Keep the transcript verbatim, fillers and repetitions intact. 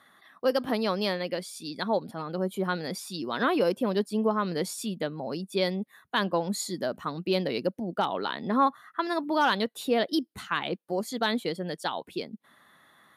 我有个朋友念的那个系，然后我们常常都会去他们的系玩。然后有一天我就经过他们的系的某一间办公室的旁边的有一个布告栏，然后他们那个布告栏就贴了一排博士班学生的照片。